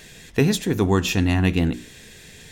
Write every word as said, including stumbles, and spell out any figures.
The history of the word shenanigan